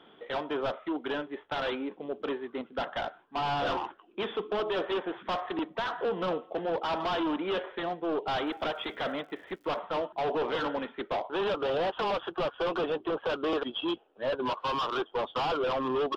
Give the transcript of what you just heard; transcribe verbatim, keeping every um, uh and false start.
é um desafio grande estar aí como presidente da casa. Mas isso pode, às vezes, facilitar ou não, como a maioria sendo aí praticamente situação ao governo municipal? Veja bem, essa é uma situação que a gente tem que saber exigir, né, de uma forma responsável. É um novo